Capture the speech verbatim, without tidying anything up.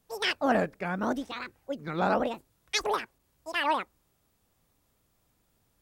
Urut ka mau dicarap. Wait, nalalaw rin.